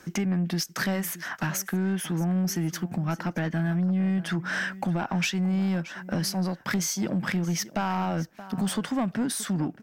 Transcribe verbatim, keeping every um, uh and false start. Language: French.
même de stress, parce que souvent c'est des trucs qu'on rattrape à la dernière minute ou qu'on va enchaîner euh, sans ordre précis, on priorise pas, euh, donc on se retrouve un peu sous l'eau.